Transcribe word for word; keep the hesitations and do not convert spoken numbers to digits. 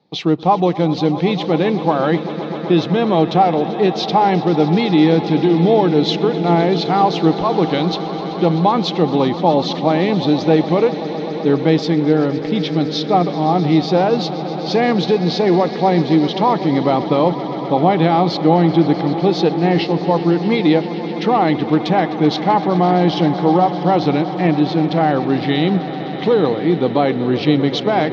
Republicans' impeachment inquiry, his memo titled, "It's Time for the Media to Do More to Scrutinize House Republicans' Demonstrably False Claims," as they put it. They're basing their impeachment stunt on, he says. Sams didn't say what claims he was talking about, though. The White House going to the complicit national corporate media, trying to protect this compromised and corrupt president and his entire regime. Clearly, the Biden regime expects